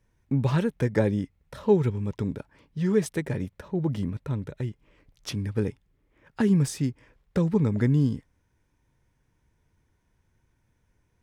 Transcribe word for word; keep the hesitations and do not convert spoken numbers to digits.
ꯚꯥꯔꯠꯇ ꯒꯥꯔꯤ ꯊꯧꯔꯕ ꯃꯇꯨꯡꯗ ꯌꯨ ꯑꯦꯁ ꯇ ꯒꯥꯔꯤ ꯊꯧꯕꯒꯤ ꯃꯇꯥꯡꯗ ꯑꯩ ꯆꯤꯡꯅꯕ ꯂꯩ꯫ ꯑꯩ ꯃꯁꯤ ꯇꯧꯕ ꯉꯝꯒꯅꯤ꯫